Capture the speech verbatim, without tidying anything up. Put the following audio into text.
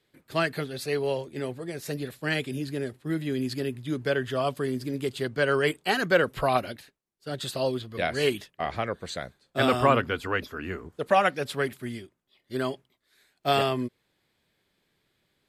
client comes and say, well, you know, if we're going to send you to Frank and he's going to improve you and he's going to do a better job for you, he's going to get you a better rate and a better product. It's not just always about yes, rate. A hundred percent. And the um, product that's right for you. The product that's right for you, you know. Um,